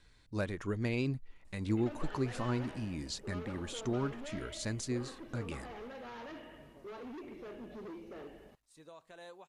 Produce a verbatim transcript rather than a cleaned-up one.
Let it remain, and you will quickly find ease and be restored to your senses again.